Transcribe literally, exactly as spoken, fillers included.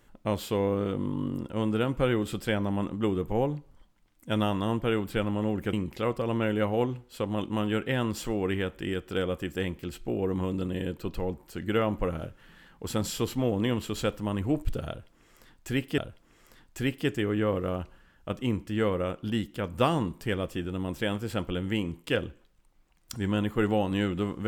Alltså under en period så tränar man bloduppehåll. En annan period tränar man olika vinklar åt alla möjliga håll. Så man, man gör en svårighet i ett relativt enkelt spår om hunden är totalt grön på det här. Och sen så småningom så sätter man ihop det här. Tricket, tricket är att göra att inte göra likadant hela tiden när man tränar till exempel en vinkel. Vi människor är vana ju, då